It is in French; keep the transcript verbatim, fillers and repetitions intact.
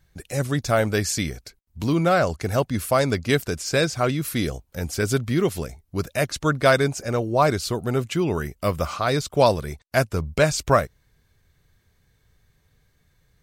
every time they see it. Blue Nile can help you find the gift that says how you feel and says it beautifully, with expert guidance and a wide assortment of jewelry of the highest quality at the best price.